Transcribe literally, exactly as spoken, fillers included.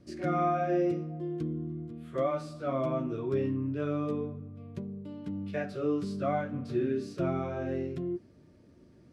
Sky, frost on the window, kettle starting to sigh.